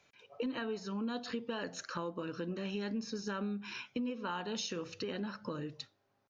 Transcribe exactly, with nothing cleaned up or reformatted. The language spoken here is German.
In Arizona trieb er als Cowboy Rinderherden zusammen, in Nevada schürfte er nach Gold.